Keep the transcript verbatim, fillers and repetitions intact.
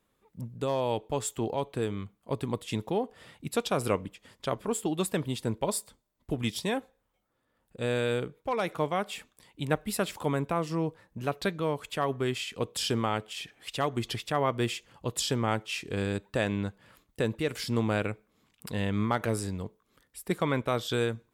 do postu o tym, o tym odcinku i co trzeba zrobić? Trzeba po prostu udostępnić ten post publicznie, yy, polajkować i napisać w komentarzu, dlaczego chciałbyś otrzymać, chciałbyś czy chciałabyś otrzymać yy, ten, ten pierwszy numer yy, magazynu. Z tych komentarzy